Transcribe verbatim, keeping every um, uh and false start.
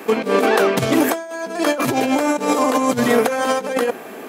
للغاية خمول للغاية